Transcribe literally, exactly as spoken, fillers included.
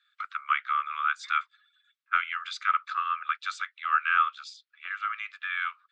put the mic on and all that stuff, how you were just kind of calm, like just like you are now, just here's what we need to do.